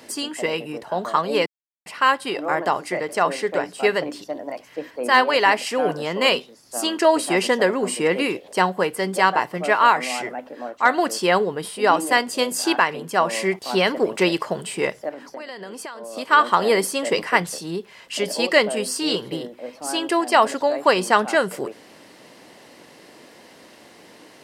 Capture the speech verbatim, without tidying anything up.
薪水与同行业差距而导致的教师短缺问题。在未来十五年内，新州学生的入学率将会增加百分之二十，而目前我们需要三千七百名教师填补这一空缺。为了能向其他行业的薪水看齐，使其更具吸引力，新州教师工会向政府